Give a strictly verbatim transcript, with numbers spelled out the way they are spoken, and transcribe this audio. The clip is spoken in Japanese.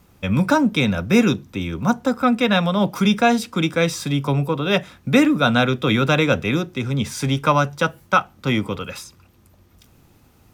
無関係なベルっていう全く関係ないものを繰り返し繰り返しすり込むことで、ベルが鳴るとよだれが出るっていうふうにすり替わっちゃったということです。